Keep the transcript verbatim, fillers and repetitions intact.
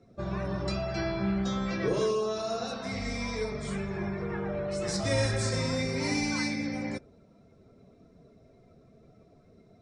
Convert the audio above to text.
Στη σκέψη